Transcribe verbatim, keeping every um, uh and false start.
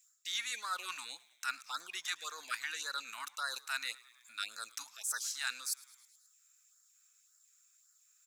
TV ಮಾರೋನು ತನ್ನ ಅಂಗಡಿಗೆ ಬರೋ ಮಹಿಳೆಯರನ್ನು ನೋಡ್ತಾ ಇರ್ತಾನೆ. ನಂಗಂತೂ ಅಸಹ್ಯ ಅನ್ನಿಸ್ತು.